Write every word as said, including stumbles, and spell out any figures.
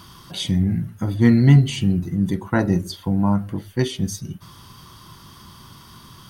I've been mentioned in the credits for my proficiency.